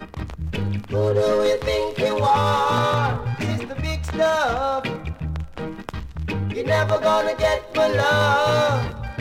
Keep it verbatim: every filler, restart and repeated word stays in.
Who do you think you are? It's the big stuff. You're never gonna get my love.